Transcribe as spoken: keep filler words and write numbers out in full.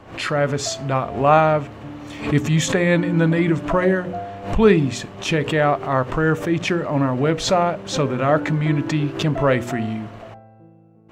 Travis dot live. If you stand in the need of prayer, please check out our prayer feature on our website so that our community can pray for you.